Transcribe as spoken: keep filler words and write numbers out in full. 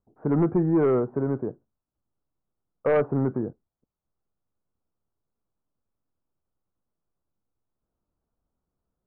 C'est le mieux payé, euh, c'est le mieux payé. Ah, c'est le mieux payé.